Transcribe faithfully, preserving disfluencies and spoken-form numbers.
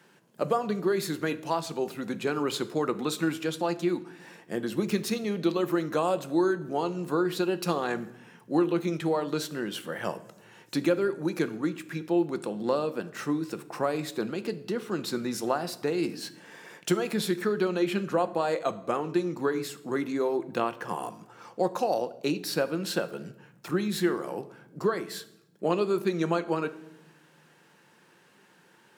Abounding Grace is made possible through the generous support of listeners just like you. And as we continue delivering God's Word one verse at a time, we're looking to our listeners for help. Together, we can reach people with the love and truth of Christ and make a difference in these last days. To make a secure donation, drop by abounding grace radio dot com or call eight seven seven, three zero, GRACE. One other thing you might want to